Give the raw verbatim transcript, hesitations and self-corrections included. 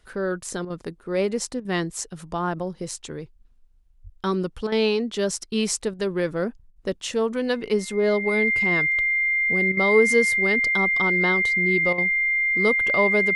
occurred some of the greatest events of Bible history. On the plain just east of the river, the children of Israel were encamped when Moses went up on Mount Nebo, looked over the